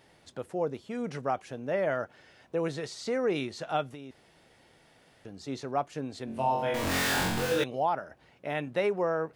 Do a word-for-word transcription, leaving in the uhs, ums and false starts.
Before the huge eruption there, there was a series of these, these eruptions involving boiling water, and they were